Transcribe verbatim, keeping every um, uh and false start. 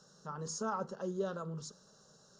يعني ساعة أيام